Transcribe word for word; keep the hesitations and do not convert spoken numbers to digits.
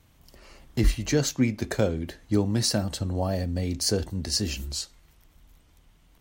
If you just read the code, you'll miss out on why I made certain decisions.